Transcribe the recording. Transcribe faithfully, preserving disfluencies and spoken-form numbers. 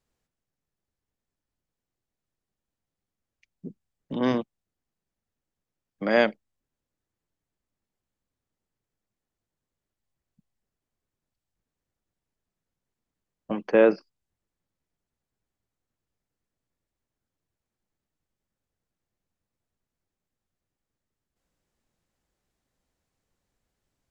امم. تمام. ممتاز.